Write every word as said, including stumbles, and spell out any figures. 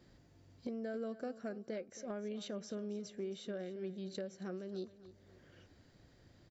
In the local context, orange also means racial and religious harmony.